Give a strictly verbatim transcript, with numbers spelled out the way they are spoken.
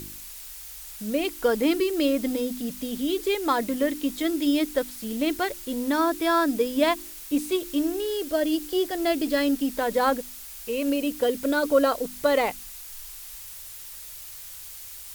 में कदें बी मेद नेईं कीती ही जे माड्यूलर किचन दियें तफसीलें पर इन्ना ध्यान देइयै इस्सी इन्नी बरीकी कन्नै डिजाइन कीता जाग। एह् मेरी कल्पना कोला उप्पर ऐ!